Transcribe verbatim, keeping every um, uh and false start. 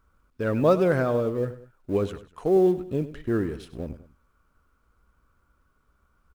Their mother, however, was a cold, imperious woman.